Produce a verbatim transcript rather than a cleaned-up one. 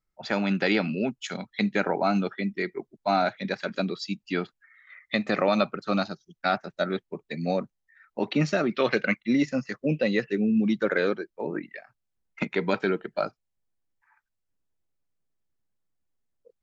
O sea, aumentaría mucho. Gente robando, gente preocupada, gente asaltando sitios, gente robando a personas a sus casas, tal vez por temor. O quién sabe, y todos se tranquilizan, se juntan y hacen un murito alrededor de todo y ya. Que pase lo que pase.